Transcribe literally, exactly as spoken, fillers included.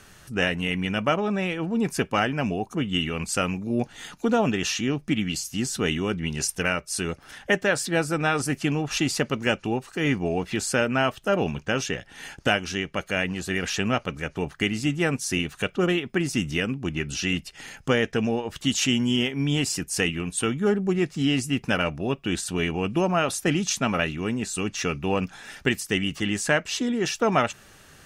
здание Минобороны в муниципальном округе Йонсангу, куда он решил перевести свою администрацию. Это связано с затянувшейся подготовкой его офиса на втором этаже. Также пока не завершена подготовка резиденции, в которой президент будет жить. Поэтому в течение месяца Юн Сок-гёль будет ездить на работу из своего дома в столичном районе Сочодон. Представители сообщили, что маршрут